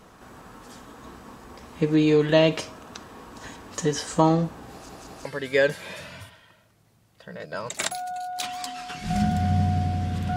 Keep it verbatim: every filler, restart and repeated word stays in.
If you like this phone, pretty good. Turn it down.